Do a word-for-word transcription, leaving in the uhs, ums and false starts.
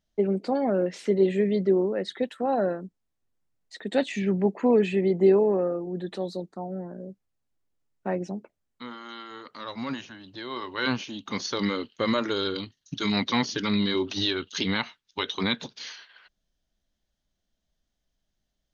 Et longtemps, heu, c'est les jeux vidéo. Est-ce que toi, heu, est-ce que toi tu joues beaucoup aux jeux vidéo, heu, ou de temps en temps, heu, par exemple? Heu, alors moi les jeux vidéo, heu, ouais, j'y consomme, heu, pas mal, heu, de mon temps. C'est l'un de mes hobbies, heu, primaires, pour être honnête.